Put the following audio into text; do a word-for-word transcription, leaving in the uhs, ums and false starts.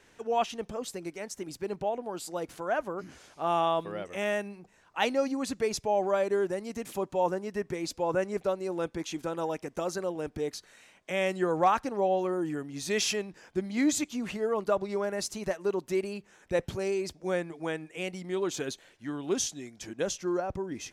Washington Post thing against him. He's been in Baltimore's like forever. Um, forever. And I know you as a baseball writer, then you did football, then you did baseball, then you've done the Olympics, you've done uh, like a dozen Olympics, and you're a rock and roller, you're a musician. The music you hear on W N S T, that little ditty that plays when, when Andy Mueller says, "You're listening to Nestor Aparicio."